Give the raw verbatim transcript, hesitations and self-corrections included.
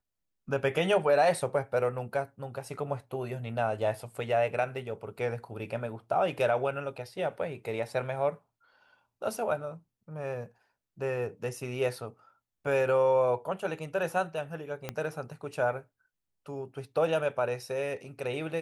De pequeño fuera eso, pues, pero nunca, nunca así como estudios ni nada. Ya eso fue ya de grande yo porque descubrí que me gustaba y que era bueno en lo que hacía, pues, y quería ser mejor. Entonces, bueno, me de- decidí eso. Pero, cónchale, qué interesante, Angélica, qué interesante escuchar tu, tu historia, me parece increíble.